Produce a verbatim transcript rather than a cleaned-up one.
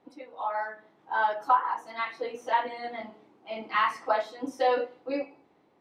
to our uh, class and actually sat in and, and asked questions. So we